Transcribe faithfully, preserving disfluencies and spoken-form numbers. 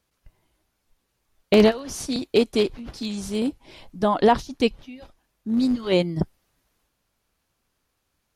Elle a aussi été utilisée dans l'architecture minoenne.